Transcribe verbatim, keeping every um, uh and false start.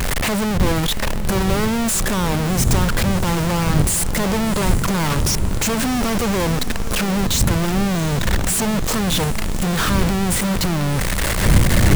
heaven brought, the lonely sky was darkened by wild, scudding black clouds, driven by the wind, through which the young man seemed pleasure in hiding his doom.